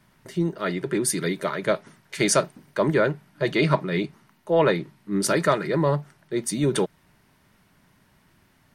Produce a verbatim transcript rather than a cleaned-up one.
天涯亦都表示理解㗎。其實咁樣係幾合理，過嚟唔使隔離啊嘛，你只要做